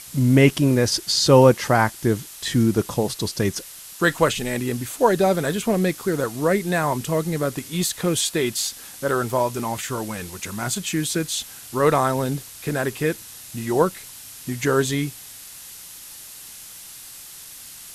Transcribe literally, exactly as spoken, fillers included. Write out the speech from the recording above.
making this so attractive to the coastal states? Great question, Andy. And before I dive in, I just want to make clear that right now I'm talking about the East Coast states that are involved in offshore wind, which are Massachusetts, Rhode Island, Connecticut, New York, New Jersey,